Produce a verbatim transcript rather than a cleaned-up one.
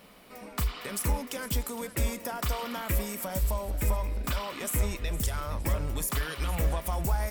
Them school can't trick with Peter Town or fee five four four. Now you see them can't run with spirit, no move off a white.